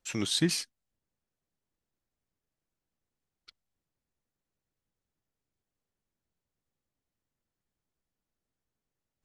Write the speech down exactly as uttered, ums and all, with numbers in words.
siz?